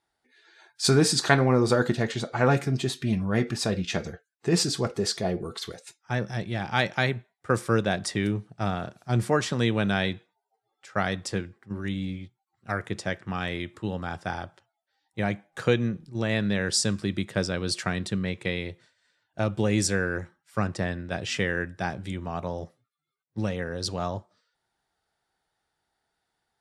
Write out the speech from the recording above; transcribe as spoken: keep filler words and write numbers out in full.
So this is kind of one of those architectures. I like them just being right beside each other. This is what this guy works with. I, I yeah, I, I prefer that too. Uh, unfortunately, when I tried to re-architect my Pool Math app, you know, I couldn't land there simply because I was trying to make a a Blazor front end that shared that view model layer as well.